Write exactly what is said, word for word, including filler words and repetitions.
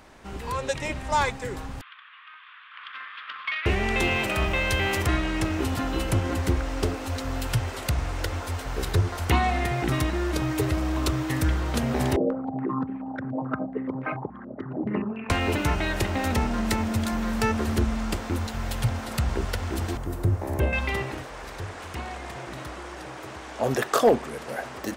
On the deep fly too. On the Cold River, the